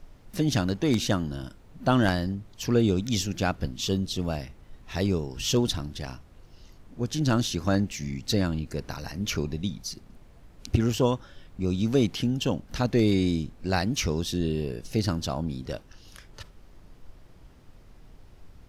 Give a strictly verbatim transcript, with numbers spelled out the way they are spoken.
分享的对象呢，当然除了有艺术家本身之外，还有收藏家。我经常喜欢举这样一个打篮球的例子，比如说有一位听众，他对篮球是非常着迷的，